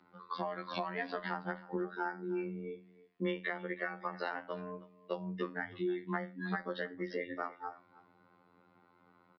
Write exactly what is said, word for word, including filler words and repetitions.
ขอขอเนี่ยสอบถามครับคุณลูกค้ามีมีการบริการความสะอาดตรงตรงจุดไหนที่ไม่ไม่พอใจเป็นพิเศษหรือเปล่าครับ